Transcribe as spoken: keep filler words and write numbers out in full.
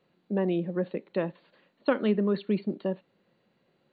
many horrific deaths. Certainly the most recent death